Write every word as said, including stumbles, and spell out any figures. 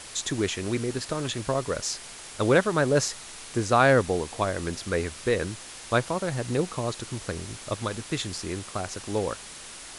tuition, we made astonishing progress. And whatever my less desirable acquirements may have been, my father had no cause to complain of my deficiency in classic lore.